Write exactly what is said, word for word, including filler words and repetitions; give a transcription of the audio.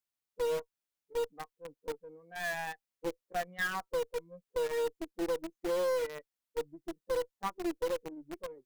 appunto se non è estraniato, comunque sicuro di sé e disinteressato di quello che gli dicono i